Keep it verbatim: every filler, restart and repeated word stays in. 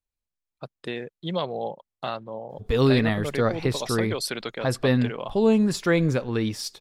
あって、今も、あの、Billionaires throughout history has been pulling the strings at least